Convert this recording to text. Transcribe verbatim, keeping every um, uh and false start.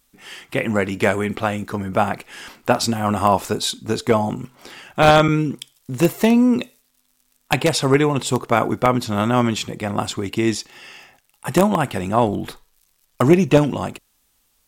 getting ready, going, playing, coming back. That's an hour and a half that's that's gone. Um, the thing I guess I really want to talk about with badminton, I know I mentioned it again last week, is I don't like getting old. I really don't like.